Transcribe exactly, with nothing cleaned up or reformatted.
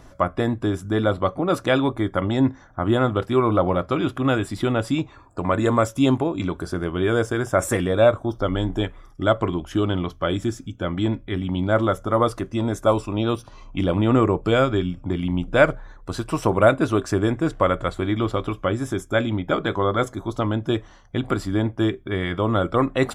patentes de las vacunas, que algo que también habían advertido los laboratorios, que una decisión así tomaría más tiempo y lo que se debería de hacer es acelerar justamente la producción en los países y también eliminar las trabas que tiene Estados Unidos y la Unión Europea de, de limitar pues estos sobrantes o excedentes para transferirlos a otros países. Está limitado. Te acordarás que justamente el presidente eh, Donald Trump ex